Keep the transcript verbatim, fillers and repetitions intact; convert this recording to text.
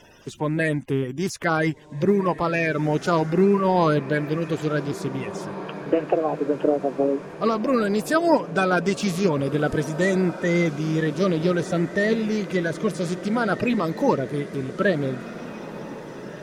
corrispondente di Sky, Bruno Palermo. Ciao Bruno e benvenuto su Radio S B S. Ben trovato, ben trovato a voi. Allora Bruno, iniziamo dalla decisione della Presidente di Regione Jole Santelli, che la scorsa settimana, prima ancora che il Premier